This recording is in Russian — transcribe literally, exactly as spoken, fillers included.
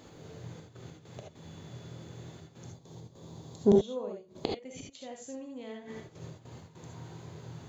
джой это сейчас у меня